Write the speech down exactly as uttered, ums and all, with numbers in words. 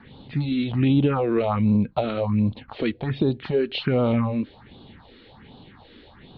the leader um, um, foi persecuted